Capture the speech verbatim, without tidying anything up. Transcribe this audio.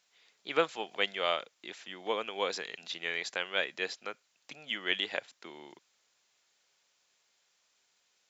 even for when you are if you want to work as an engineer next time, right? There's nothing you really have to